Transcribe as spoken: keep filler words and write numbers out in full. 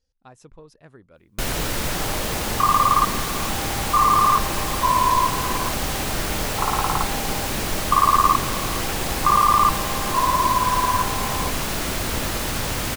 I suppose everybody